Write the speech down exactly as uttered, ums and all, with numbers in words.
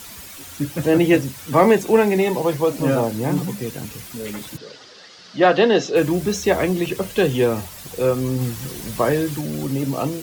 Wenn ich jetzt, war mir jetzt unangenehm, aber ich wollte es nur ja. sagen, ja? Okay, danke. Ja, Dennis, du bist ja eigentlich öfter hier, ähm, weil du nebenan